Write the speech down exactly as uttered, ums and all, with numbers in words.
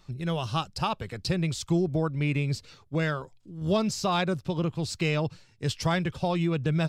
you know, a hot topic, attending school board meetings where one side of the political scale is trying to call you a domestic